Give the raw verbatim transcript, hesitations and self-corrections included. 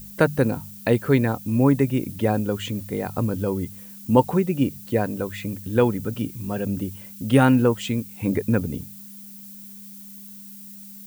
ꯇꯠꯇꯅ ꯑꯩꯈꯣꯏꯅ ꯃꯣꯏꯗꯒꯤ ꯒ꯭ꯌꯥꯟ ꯂꯧꯁꯤꯡ ꯀꯌꯥ ꯑꯃ ꯂꯧꯏ꯫ ꯃꯈꯣꯏꯗꯒꯤ ꯒ꯭ꯌꯥꯟ ꯂꯧꯁꯤꯡ ꯂꯧꯔꯤꯕꯒꯤ ꯃꯔꯝꯗꯤ ꯒ꯭ꯌꯥꯟ ꯂꯧꯁꯤꯡ ꯍꯦꯟꯒꯠꯅꯕꯅꯤ꯫